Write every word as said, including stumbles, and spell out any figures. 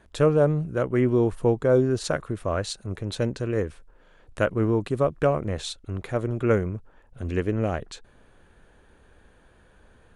Tell them that we will forego the sacrifice and consent to live, that we will give up darkness and cavern gloom and live in light.